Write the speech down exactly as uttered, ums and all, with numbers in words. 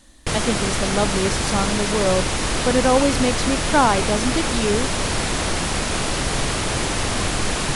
I think it is the loveliest song in the world, but it always makes me cry, doesn't it you?